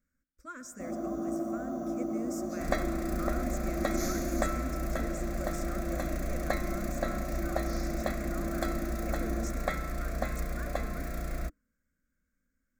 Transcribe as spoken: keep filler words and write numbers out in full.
Plus, there's always fun kid news swag. Moms, kids, guardians, and teachers. Go to star building kid dot com slash shop to check it all out. If you're listening on the podcast platform,